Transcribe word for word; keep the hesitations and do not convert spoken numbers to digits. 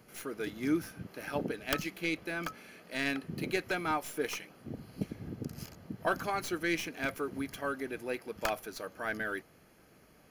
for the youth, to help and educate them, and to get them out fishing. Our conservation effort, we've targeted Lake LeBoeuf as our primary